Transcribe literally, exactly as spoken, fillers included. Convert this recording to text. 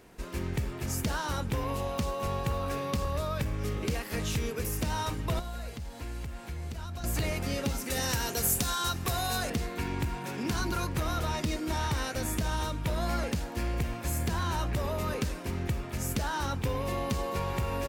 С тобой, я хочу быть с тобой до последнего взгляда. С тобой, нам другого не надо. С тобой, с тобой, с тобой.